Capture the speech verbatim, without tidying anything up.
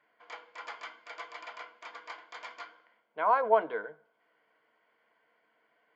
Now I wonder,